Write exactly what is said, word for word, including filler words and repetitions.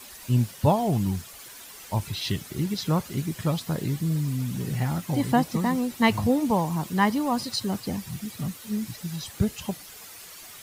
en borg nu, officielt. Ikke slot, ikke kloster, ikke en herregård. Det er første gang, ikke? Nej, Kronborg har. Nej, det er jo også et slot, ja. Det er et slot. Mm. Det skal være Spøttrup